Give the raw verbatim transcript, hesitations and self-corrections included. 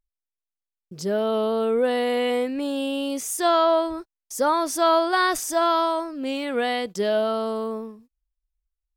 Do, re, mi, so, sol, sol, la, sol, mi, re, do.